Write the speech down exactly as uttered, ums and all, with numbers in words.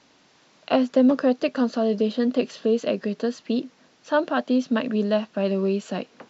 as democratic consolidation takes place at greater speed some parties might be left by the wayside